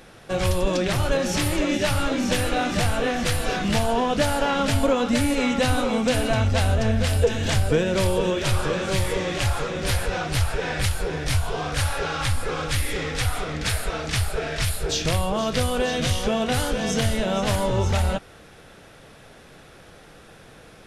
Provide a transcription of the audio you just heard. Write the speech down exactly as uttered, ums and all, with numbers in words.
رسیدم بالاخره مادرم رو دیدم بالاخره به رویا چادرش رو لرزه آخر